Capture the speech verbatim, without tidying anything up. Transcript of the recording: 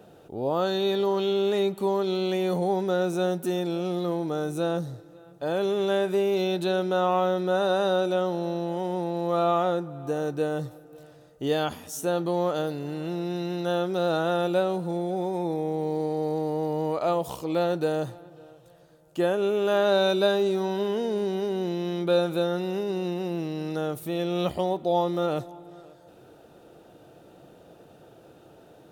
ويل لكل همزة لمزة الذي جمع مالا وعدده يحسب أن ماله أخلده كلا لينبذن في الحطمة